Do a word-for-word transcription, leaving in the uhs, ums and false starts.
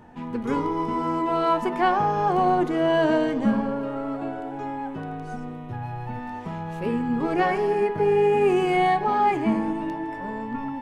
The broom of the Cowdenas, fain would I be